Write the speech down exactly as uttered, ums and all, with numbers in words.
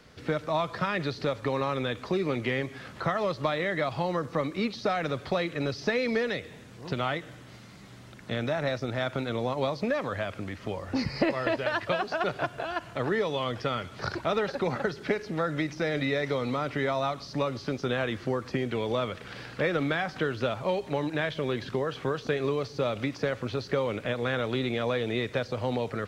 Fifth, all kinds of stuff going on in that Cleveland game. Carlos Baerga homered from each side of the plate in the same inning tonight. And that hasn't happened in a long, well, it's never happened before, as far as that goes. A real long time. Other scores, Pittsburgh beat San Diego and Montreal outslugged Cincinnati fourteen to eleven. Hey, the Masters, uh, oh, more National League scores. First, Saint Louis uh, beat San Francisco and Atlanta leading L A in the eighth. That's the home opener.